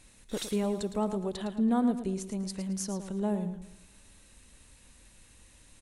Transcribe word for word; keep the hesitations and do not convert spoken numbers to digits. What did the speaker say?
But the elder brother would have none of these things for himself alone.